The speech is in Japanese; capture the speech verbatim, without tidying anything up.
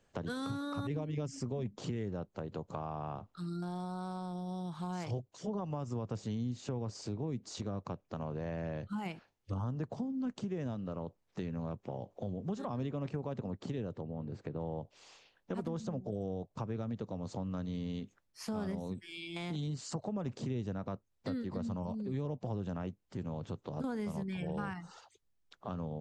たりとか、壁紙がすごい綺麗だったりとか、あはい。そこがまず私印象がすごい違かったので、はい。なんでこんな綺麗なんだろうっていうのがやっぱ思う。もちろんアメリカの教会とかも綺麗だと思うんですけど、やっぱどうしてもこう壁紙とかもそんなに、そうですあの、ね。いそこまで綺麗じゃなかっうんうたっていうか、そのんうん。ヨーロッパほどじゃないっていうのをちょっとあっそうでたのすね。と、はい。あの、